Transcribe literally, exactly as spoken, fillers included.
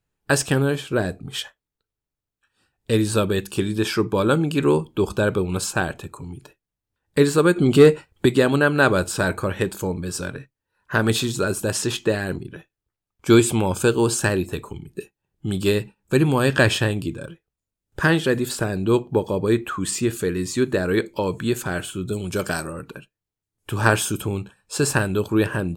از کنارش رد میشن. الیزابت کلیدش رو بالا میگیره و دختر به اونا سر تکون میده. الیزابت میگه به گمونم نباید سرکار هدفون بذاره. همه چیز از دستش در میره. جویس موافق و سری تکون میده. میگه ولی موهای قشنگی داره. پنج ردیف صندوق با قابای توسی فلزی و درای آبی فرسوده اونجا قرار داره. تو هر ستون سه صندوق روی هم